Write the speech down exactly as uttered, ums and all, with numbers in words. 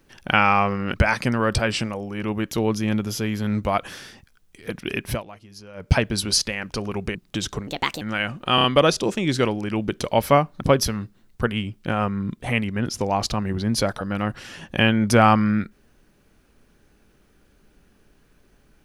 Um, back in the rotation a little bit towards the end of the season, but it, it felt like his uh, papers were stamped a little bit, just couldn't get back in there. Um, but I still think he's got a little bit to offer. I played some pretty um, handy minutes the last time he was in Sacramento, and um,